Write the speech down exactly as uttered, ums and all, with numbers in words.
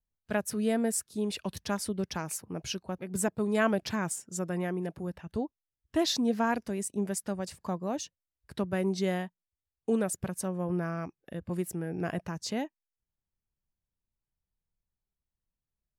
pracujemy z kimś od czasu do czasu, na przykład jakby zapełniamy czas zadaniami na pół etatu, też nie warto jest inwestować w kogoś, kto będzie u nas pracował na, powiedzmy, na etacie,